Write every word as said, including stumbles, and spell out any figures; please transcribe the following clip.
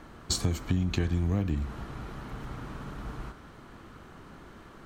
Must have been getting ready.